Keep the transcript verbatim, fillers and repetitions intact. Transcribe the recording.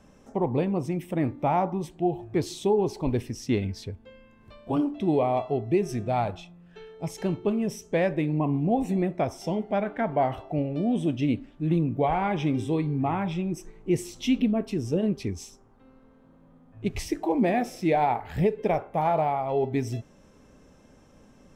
problemas enfrentados por pessoas com deficiência. Quanto à obesidade, as campanhas pedem uma movimentação para acabar com o uso de linguagens ou imagens estigmatizantes e que se comece a retratar a obesidade